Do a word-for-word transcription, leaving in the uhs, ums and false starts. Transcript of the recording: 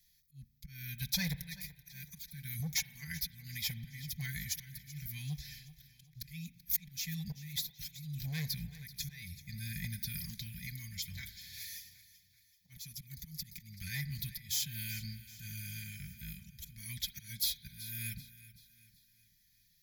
Op uh, de tweede plek, uh, achter de Hoekse Waard, allemaal niet zo bekend, maar er staat in ieder geval drie financieel meest gezonde gemeenten op plek twee in, de, in het uh, aantal inwoners dan. Ja. Maar er staat wel een kanttekening bij, want het is uh, uh, opgebouwd uit uh,